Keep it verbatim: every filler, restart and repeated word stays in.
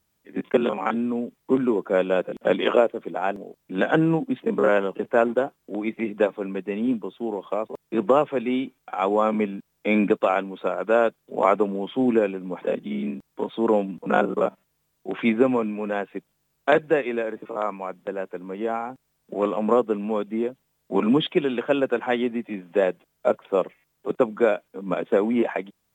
يتكلم عنه كل وكالات الإغاثة في العالم، لأنه استمرار القتال ده واستهداف المدنيين بصورة خاصة، إضافة لعوامل انقطاع المساعدات وعدم وصولها للمحتاجين بصورة مناسبة وفي زمن مناسب، أدى إلى ارتفاع معدلات المجاعة والأمراض المعدية. والمشكلة اللي خلت الحاجة دي تزداد أكثر وتبقى مأساوية حقيقية